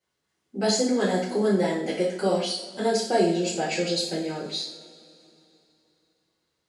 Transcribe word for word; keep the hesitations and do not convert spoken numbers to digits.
Va ser nomenat comandant d'aquest cos en els Països Baixos espanyols.